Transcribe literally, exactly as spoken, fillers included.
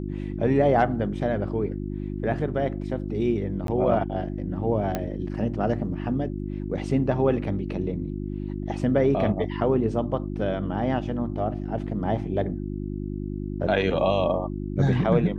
قال لي لا يا عم ده مش انا، ده اخويا. في الاخر بقى اكتشفت ايه، ان هو اه ان هو اللي اتخانقت معاه ده كان محمد، وحسين ده هو اللي كان بيكلمني. حسين بقى ايه كان اه بيحاول يظبط آه، معايا، عشان هو انت عارف عارف كان معايا في اللجنه. ف- ايوه اه آه. فبيحاول